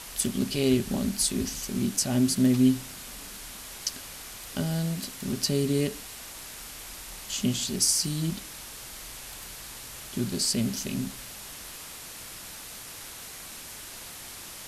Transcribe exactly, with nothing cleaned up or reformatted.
duplicate it one, two, three times maybe, and rotate it, change the seed, do the same thing.